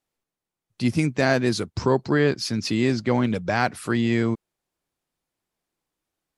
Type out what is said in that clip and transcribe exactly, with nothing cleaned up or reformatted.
Do you think that is appropriate since he is going to bat for you?